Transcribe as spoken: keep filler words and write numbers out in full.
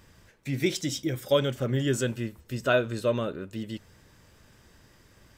wie wichtig ihr Freunde und Familie sind, wie, wie, wie soll man, wie, wie